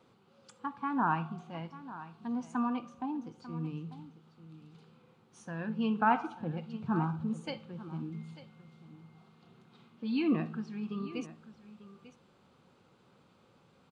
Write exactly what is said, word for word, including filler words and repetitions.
How can I, he said, unless someone explains it to me? So he invited Philip to come up and sit with him. The eunuch was reading this